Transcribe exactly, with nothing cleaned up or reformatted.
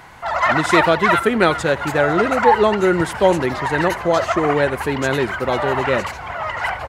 And you see, if I do the female turkey, they're a little bit longer in responding because they're not quite sure where the female is, but I'll do it again.